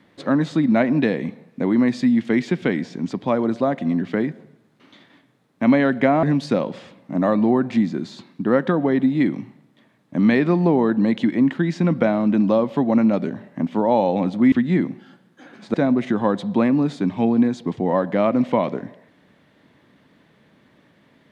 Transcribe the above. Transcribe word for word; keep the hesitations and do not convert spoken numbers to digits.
earnestly night and day, that we may see you face to face and supply what is lacking in your faith. Now may our God himself and our Lord Jesus direct our way to you, and may the Lord make you increase and abound in love for one another and for all, as we for you. Establish your hearts blameless in holiness before our God and Father,